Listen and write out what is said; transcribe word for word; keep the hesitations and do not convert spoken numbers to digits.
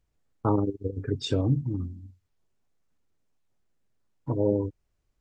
아, 예, 그렇죠. 음. 어,